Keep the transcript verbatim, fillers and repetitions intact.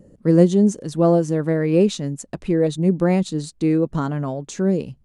Religions, as well as their variations, appear as new branches do upon an old tree.